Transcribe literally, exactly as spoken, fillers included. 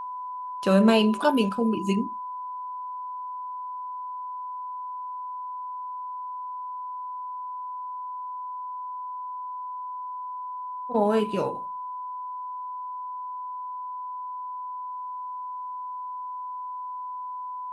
Trời ơi, may quá mình không bị dính. Ôi kiểu